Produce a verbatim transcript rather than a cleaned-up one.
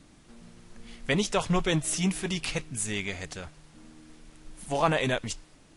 Wenn ich doch nur Benzin für die Kettensäge hätte. Woran erinnert mich